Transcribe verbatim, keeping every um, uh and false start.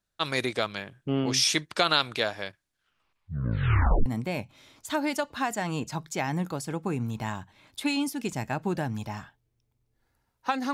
अमेरिका में वो हम्म, शिप का नाम क्या है? 하는데 사회적 파장이 적지 않을 것으로 보입니다. 최인수 기자가 보도합니다. 한